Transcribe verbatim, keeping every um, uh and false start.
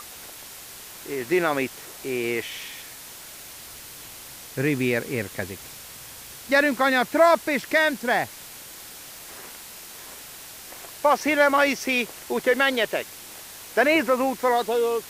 és Dinamit, és Rivier érkezik. Gyerünk anya, Trapp és Kentre! Passzire ma iszi, úgyhogy menjetek! De nézd az útvonalat,